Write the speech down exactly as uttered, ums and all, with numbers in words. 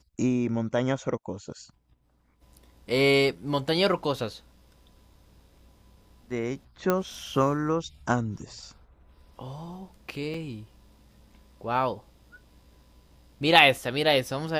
y montañas rocosas. Eh, montañas rocosas. De hecho, son los Andes. Ok. Wow. Mira esta, mira esta. Vamos a